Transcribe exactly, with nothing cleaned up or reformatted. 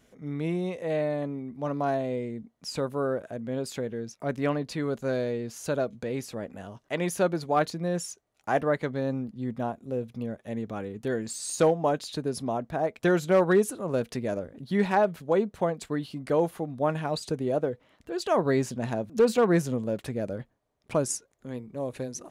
Me and one of my server administrators are the only two with a setup base right now. Any sub is watching this, I'd recommend you not live near anybody. There is so much to this mod pack. There's no reason to live together. You have waypoints where you can go from one house to the other. There's no reason to have, there's no reason to live together. Plus, I mean, no offense,